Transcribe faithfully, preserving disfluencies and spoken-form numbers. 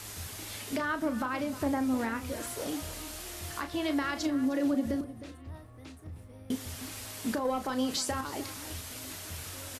God provided for them miraculously. I can't imagine what it would have been. Go up on each side.